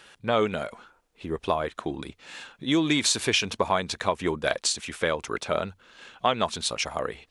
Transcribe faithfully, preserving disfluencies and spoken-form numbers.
"No, no," he replied coolly. "You'll leave sufficient behind to cover your debts if you fail to return. I'm not in such a hurry.